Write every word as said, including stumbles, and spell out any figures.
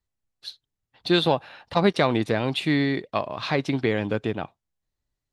就是说他会教你怎样去呃害进别人的电脑。